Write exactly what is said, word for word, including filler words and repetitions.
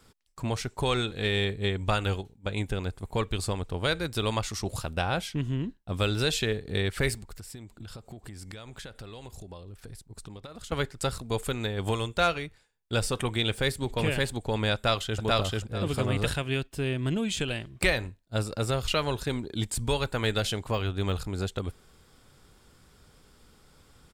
כמו שכל באנר באינטרנט וכל פרסומת עובדת, זה לא משהו שהוא חדש, אבל זה שפייסבוק תשים לך קוקיז גם כשאתה לא מחובר לפייסבוק. זאת אומרת, עד עכשיו היית צריך באופן וולונטרי לעשות לוגין לפייסבוק, או מפייסבוק, או מאתר שיש בו אתר. אבל גם היית חייב להיות מנוי שלהם. כן, אז עכשיו הולכים לצבור את המידע שהם כבר יודעים עליך מזה שאתה...